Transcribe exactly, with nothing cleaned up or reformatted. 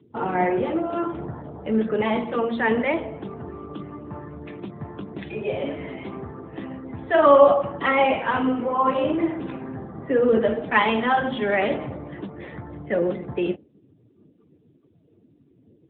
Ayan o. Hemos con esto un Sunday. Yes. So I am going to the final dress. So stay